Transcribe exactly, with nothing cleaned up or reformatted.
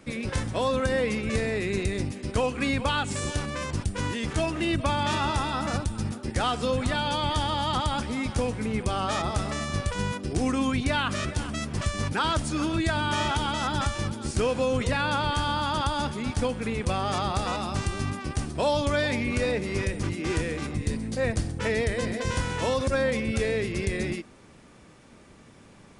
Olre Cognibas y Cogniba Gazoya y Cogniba Uruya Natsuya Soboya y Cogniba Olre Olre